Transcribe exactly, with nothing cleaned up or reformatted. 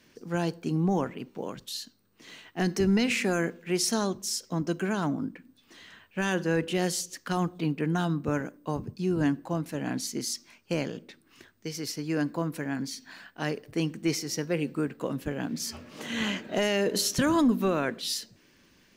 writing more reports, and to measure results on the ground, rather just counting the number of U N conferences held. This is a U N conference. I think this is a very good conference. Uh, strong words